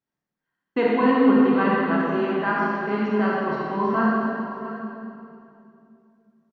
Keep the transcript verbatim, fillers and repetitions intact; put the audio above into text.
Se pueden cultivar en maceta, cestas boscosas.